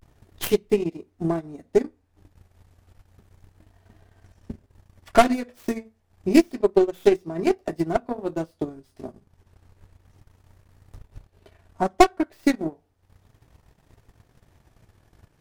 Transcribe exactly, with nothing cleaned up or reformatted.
четыре монеты в коллекции, если бы было шесть монет одинакового достоинства. А так как всего